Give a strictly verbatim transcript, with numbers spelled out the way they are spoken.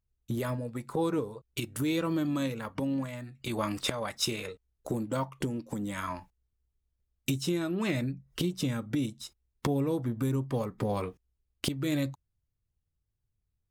Yamo bikodo idwiro me mail abongwen I wang cawa acel kun dok tung kunyao. I ceng angwen ki ceng abic polo bibedo pol pol ki bene